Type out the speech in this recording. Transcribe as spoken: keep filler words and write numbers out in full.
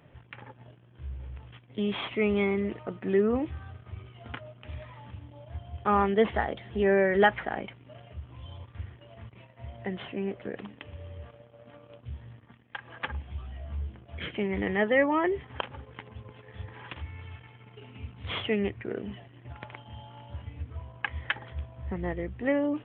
you string in a blue on this side, your left side, and string it through. String in another one, string it through. Another blue,